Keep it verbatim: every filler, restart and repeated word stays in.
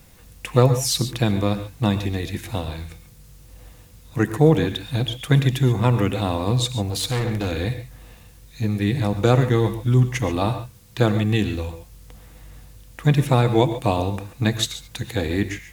twelfth September nineteen eighty-five. Recorded at twenty-two hundred hours on the same day in the Albergo Lucciola, Terminillo. twenty-five watt bulb next to cage,